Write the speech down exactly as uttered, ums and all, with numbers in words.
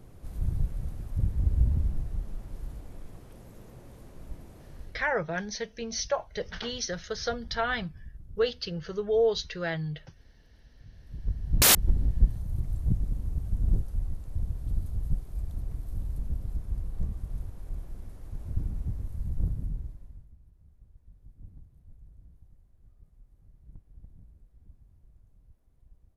Caravans had been stopped at Giza for some time, waiting for the wars to end.